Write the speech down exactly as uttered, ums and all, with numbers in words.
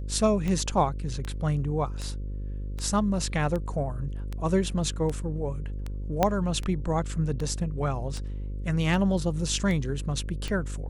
So his talk is explained to us. Some must gather corn, others must go for wood, water must be brought from the distant wells, and the animals of the strangers must be cared for.